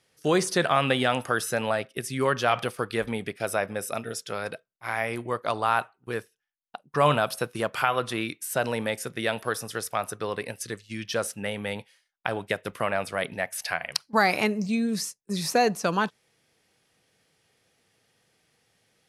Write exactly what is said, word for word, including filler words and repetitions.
foisted on the young person, like, it's your job to forgive me because I've misunderstood. I work a lot with grown-ups that the apology suddenly makes it the young person's responsibility instead of you just naming, I will get the pronouns right next time. Right. And you, you said so much.